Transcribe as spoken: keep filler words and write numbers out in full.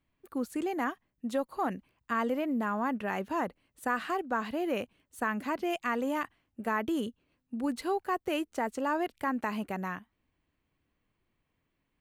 ᱠᱩᱥᱤ ᱞᱮᱱᱟ ᱡᱚᱠᱷᱚᱱ ᱟᱞᱮᱨᱮᱱ ᱱᱟᱶᱟ ᱰᱨᱟᱭᱵᱷᱟᱨ ᱥᱟᱦᱟᱨ ᱵᱟᱦᱨᱮ ᱨᱮ ᱥᱟᱸᱜᱷᱟᱨ ᱨᱮ ᱟᱞᱮᱭᱟᱜ ᱜᱟᱹᱰᱤ ᱵᱩᱡᱷᱦᱟᱹᱣ ᱠᱟᱛᱮᱭ ᱪᱟᱪᱟᱞᱟᱣ ᱮᱫ ᱠᱟᱱ ᱛᱟᱦᱮᱸ ᱠᱟᱱᱟ ᱾